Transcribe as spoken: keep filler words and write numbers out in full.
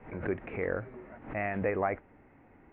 and good care, and they like